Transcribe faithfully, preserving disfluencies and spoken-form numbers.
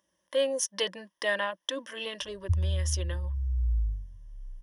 Things didn't turn out too brilliantly with me, as you know.